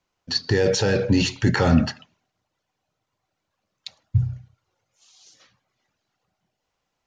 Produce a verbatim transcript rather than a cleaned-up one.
derzeit nicht bekannt.